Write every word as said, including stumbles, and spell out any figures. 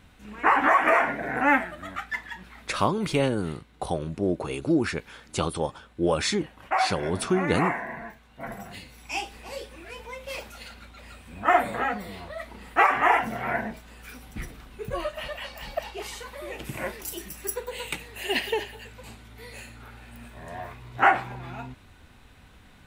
长篇恐怖鬼故事叫做《我是守村人》。